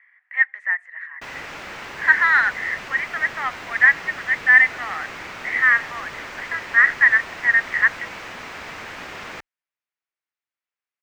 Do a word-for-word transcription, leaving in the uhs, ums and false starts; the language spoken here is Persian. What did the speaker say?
پق زد زیر خنده. هاها پلیس رو به صاحب خوردن میشه گذاشت سر کار. به هر حال داشتم وقت تلف میکردم که حبس